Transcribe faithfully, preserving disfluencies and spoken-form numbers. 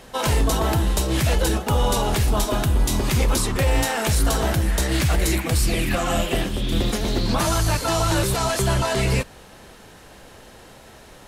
Ой, мама, это любовь, мама, не по себе стало от этих мыслей в голове. Мало такого, осталось нормально.